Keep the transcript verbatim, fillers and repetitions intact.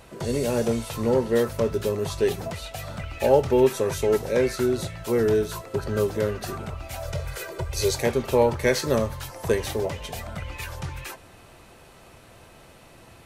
any items nor verify the donor statements. All boats are sold as is, where is, with no guarantee. This is Captain Paul casting off. Thanks for watching.